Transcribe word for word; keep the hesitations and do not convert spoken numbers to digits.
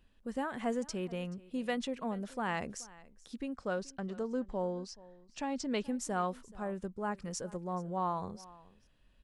Without hesitating, he ventured on the flags, keeping close under the loopholes, trying to make himself part of the blackness of the long walls.